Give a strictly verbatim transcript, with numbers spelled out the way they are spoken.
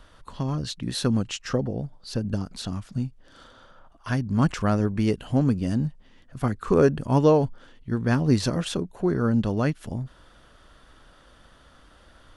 caused you so much trouble," said Dot softly. "I'd much rather be at home again, if I could, although your valleys are so queer and delightful."